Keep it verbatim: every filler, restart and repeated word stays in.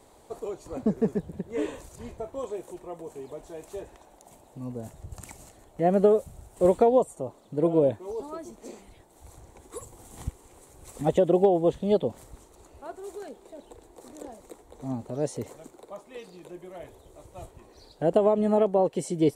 Точно. Нет, их-то тоже тут работает большая часть. Ну да. Я имею в виду руководство другое. Да, руководство тут... А что, другого больше нету? А другой сейчас добирает. А, караси. Последний добирает остатки. Это вам не на рыбалке сидеть.